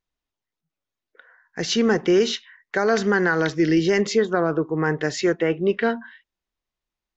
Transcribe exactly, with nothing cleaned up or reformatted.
Així mateix, cal esmenar les diligències de la documentació tècnica